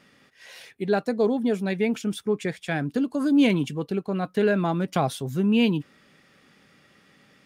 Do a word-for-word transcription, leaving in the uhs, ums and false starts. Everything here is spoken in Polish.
I dlatego również w największym skrócie chciałem tylko wymienić, bo tylko na tyle mamy czasu, wymienić